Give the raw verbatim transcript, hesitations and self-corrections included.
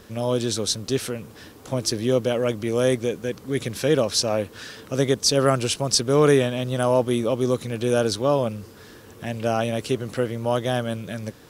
knowledges or some different points of view about rugby league that, that we can feed off. So I think it's everyone's responsibility, and, and you know I'll be I'll be looking to do that as well, and and uh, you know keep improving my game and, and the